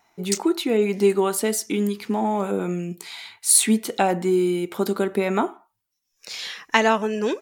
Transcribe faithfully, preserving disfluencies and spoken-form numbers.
Du coup, tu as eu des grossesses uniquement euh, suite à des protocoles P M A ? Alors non,